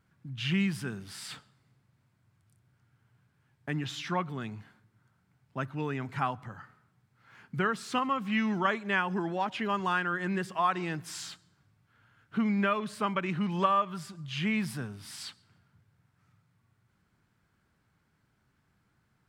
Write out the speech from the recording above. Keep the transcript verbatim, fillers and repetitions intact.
Jesus, and you're struggling like William Cowper. There are some of you right now who are watching online or in this audience who know somebody who loves Jesus.